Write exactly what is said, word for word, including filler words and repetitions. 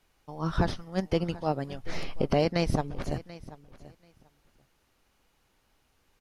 Gogoan jaso nuen teknikoa baino, eta ez naiz amiltzen.